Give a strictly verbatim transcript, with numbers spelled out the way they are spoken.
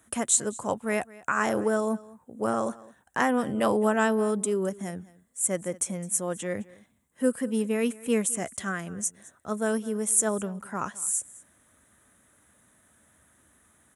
catch the culprit, I will, well, I don't know what I will do with him," said the tin soldier, who could be very fierce at times, although he was seldom cross.